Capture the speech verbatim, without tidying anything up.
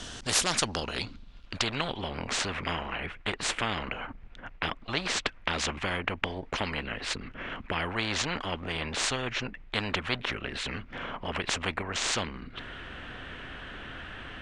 This latter body did not long survive its founder, at least as a veritable communism, by reason of the insurgent individualism of its vigorous sons.